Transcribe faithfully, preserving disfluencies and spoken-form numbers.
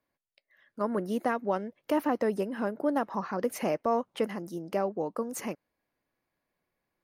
我們已答允加快對影響官立學校的斜坡進行研究和工程